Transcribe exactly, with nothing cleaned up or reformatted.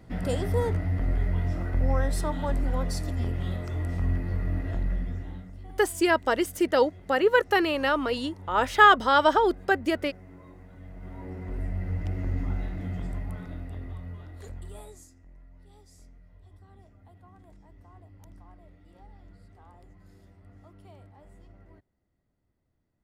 David? Or someone who wants to eat me? तस्य परिस्थितौ परिवर्तनेन मयि आशाभावः उत्पद्यते।